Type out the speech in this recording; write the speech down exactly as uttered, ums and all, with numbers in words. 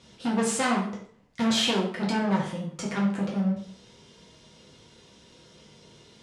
He was sad, and she could do nothing to comfort him.